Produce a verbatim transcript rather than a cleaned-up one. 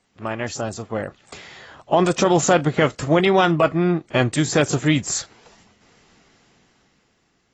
minor signs of wear. On the treble side we have twenty-one button and two sets of reeds.